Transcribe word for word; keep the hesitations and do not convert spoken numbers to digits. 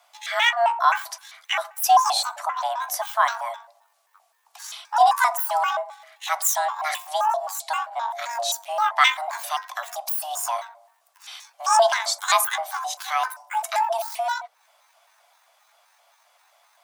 haben oft auch psychische Probleme zur Folge. Die Depression hat schon nach wenigen Stunden einen spürbaren Effekt auf die Psyche. Weniger Stressempfindlichkeit und ein Gefühl